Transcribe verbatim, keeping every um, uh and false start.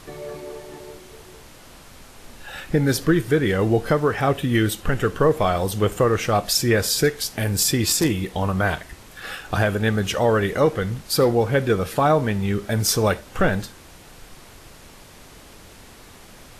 In this brief video, we'll cover how to use printer profiles with Photoshop C S six and C C on a Mac. I have an image already open, so we'll head to the File menu and select Print,